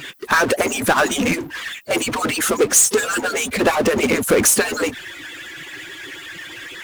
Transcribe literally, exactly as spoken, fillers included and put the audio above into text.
add any value. Anybody from externally could add any, for externally